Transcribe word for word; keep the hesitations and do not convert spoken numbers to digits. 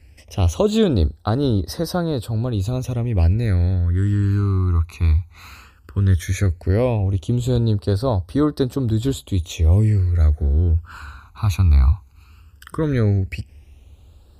자, 서지훈님, 아니 세상에 정말 이상한 사람이 많네요. 유유유 이렇게 보내주셨고요. 우리 김수현님께서 비 올 땐 좀 늦을 수도 있지 어휴 라고 하셨네요. 그럼요. 비,